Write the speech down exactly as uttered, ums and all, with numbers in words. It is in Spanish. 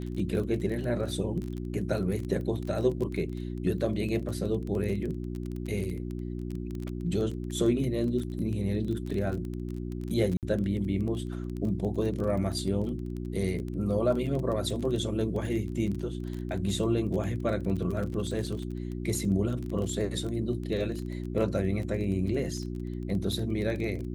Y creo que tienes la razón, que tal vez te ha costado porque yo también he pasado por ello. Eh, yo soy ingeniero, industri- ingeniero industrial y allí también vimos un poco de programación, eh, no la misma programación porque son lenguajes distintos. Aquí son lenguajes para controlar procesos que simulan procesos industriales, pero también están en inglés. Entonces mira que